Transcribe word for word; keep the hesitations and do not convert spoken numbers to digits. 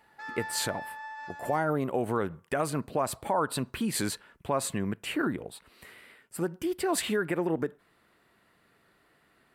itself, requiring over a dozen plus parts and pieces plus new materials. So the details here get a little bit